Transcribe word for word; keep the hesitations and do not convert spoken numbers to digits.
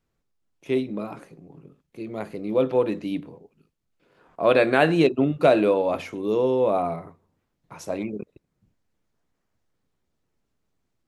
Qué imagen, boludo. Qué imagen. Igual pobre tipo, boludo. Ahora, nadie nunca lo ayudó a, a salir.